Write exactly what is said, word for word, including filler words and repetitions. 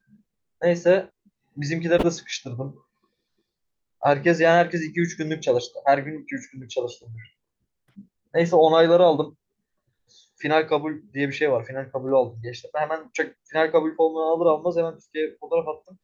Neyse bizimkileri de sıkıştırdım. Herkes yani herkes iki üç günlük çalıştı. Her gün iki üç günlük çalıştım. Neyse onayları aldım. Final kabul diye bir şey var. Final kabulü aldım. Geçtim. Hemen uçak final kabul formunu alır almaz hemen Türkiye'ye fotoğraf attım.